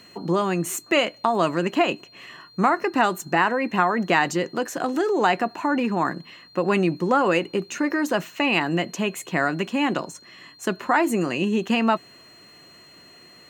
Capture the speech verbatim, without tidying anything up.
blowing spit all over the cake. Mark Appelt's battery-powered gadget looks a little like a party horn, but when you blow it, it triggers a fan that takes care of the candles. Surprisingly, he came up